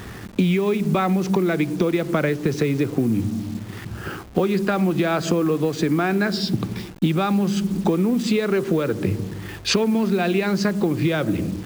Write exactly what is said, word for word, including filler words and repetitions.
Y hoy vamos con la victoria para este seis de junio. Hoy estamos ya a solo dos semanas y vamos con un cierre fuerte. Somos la alianza confiable.